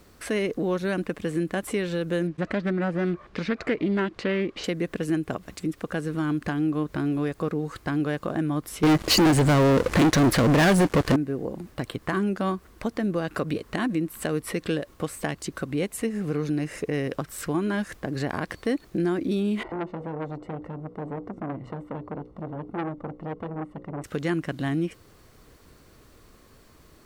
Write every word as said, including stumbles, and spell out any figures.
Sobie ułożyłam tę prezentację, żeby za każdym razem troszeczkę inaczej siebie prezentować. Więc pokazywałam tango, tango jako ruch, tango jako emocje. To się nazywało Tańczące obrazy, potem było takie tango. Potem była kobieta, więc cały cykl postaci kobiecych w różnych y, odsłonach, także akty. No i nasza założycielka W P Z, to moja siostra akurat prywatna na portretach, więc taka niespodzianka dla nich.